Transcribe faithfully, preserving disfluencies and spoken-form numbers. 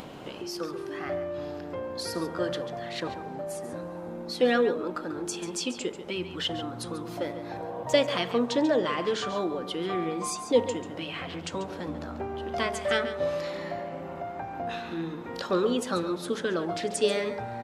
对，送卤派，送各种的生活物资。虽然我们可能前期准备不是那么充分，在台风真的来的时候，我觉得人心的准备还是充分的，就大家，嗯，同一层宿舍楼之间。